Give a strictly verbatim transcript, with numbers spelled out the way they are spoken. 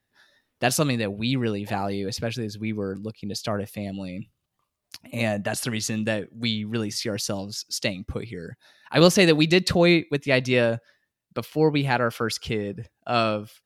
that's something that we really value, especially as we were looking to start a family. And that's the reason that we really see ourselves staying put here. I will say that we did toy with the idea before we had our first kid of